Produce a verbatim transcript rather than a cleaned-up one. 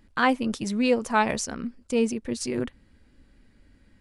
"I think he's real tiresome," Daisy pursued.